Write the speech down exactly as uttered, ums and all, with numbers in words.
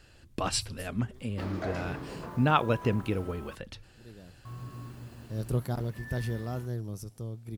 bust them and uh, not let them get away with it. Obrigado. É, trocar água aqui que tá gelado, né, irmão? Eu tô gripado.